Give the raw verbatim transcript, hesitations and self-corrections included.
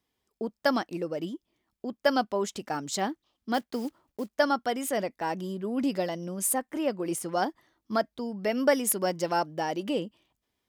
ಉತ್ತಮ ಇಳುವರಿ, ಉತ್ತಮ ಪೌಷ್ಟಿಕಾಂಶ ಮತ್ತು ಉತ್ತಮ ಪರಿಸರಕ್ಕಾಗಿ ರೂಢಿಗಳನ್ನು ಸಕ್ರಿಯಗೊಳಿಸುವ ಮತ್ತು ಬೆಂಬಲಿಸುವ ಜವಾಬ್ದಾರಿಗೆ